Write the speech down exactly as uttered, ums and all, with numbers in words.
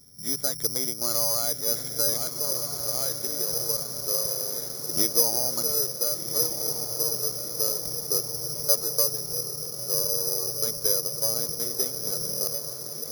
Do you think the meeting went all right yesterday? I thought it was ideal. And, uh, Did you go home and... that person so that, that, that everybody would uh, think they had a fine meeting. And, uh,